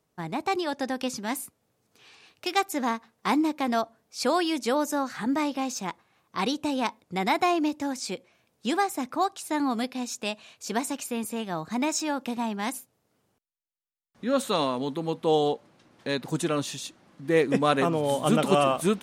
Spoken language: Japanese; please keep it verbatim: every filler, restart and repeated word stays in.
あなたにお届けします。くがつは安中の醤油醸造販売会社有田屋なな代目当主湯浅幸喜さんをお迎えして柴崎先生がお話を伺います。湯浅さんはもともとこちらの出身で生まれあのずっとこっちずっ